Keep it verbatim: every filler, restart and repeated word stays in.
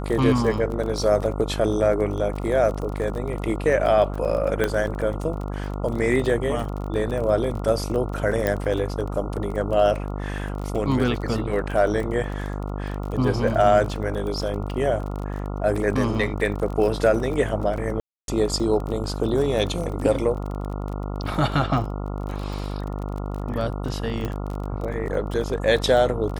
कि जैसे अगर मैंने ज़्यादा कुछ हल्ला गुल्ला किया तो कह देंगे ठीक है आप रिज़ाइन कर दो, और मेरी जगह लेने वाले दस लोग खड़े हैं पहले से कंपनी के बाहर, फ़ोन पे किसी बिल्कुल। को उठा लेंगे कि जैसे हम्म आज मैंने रिज़ाइन किया, अगले दिन हम्म लिंक्डइन पे पोस्ट डाल देंगे हमारे में ऐसी ऐसी ओपनिंग्स खुली हुई हैं, ज्वाइन कर लो। बात तो सही है। भाई अब जैसे एच आर होती